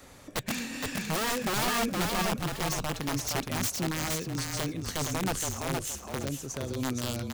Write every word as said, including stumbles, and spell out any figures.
Weil, weil Lava Podcast heute das zum ersten Mal sozusagen in Präsenz auf. Präsenz ist ja so ein